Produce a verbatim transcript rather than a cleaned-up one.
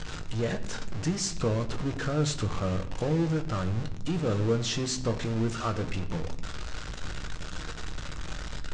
Yet this thought recurs to her all the time, even when she is talking with other people.